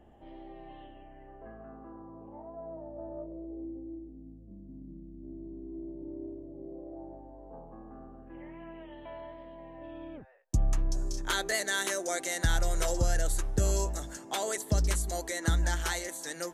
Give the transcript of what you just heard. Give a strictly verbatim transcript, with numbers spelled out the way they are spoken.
I've been out here working, I don't know what else to do. Uh, always fucking smoking, I'm the highest in the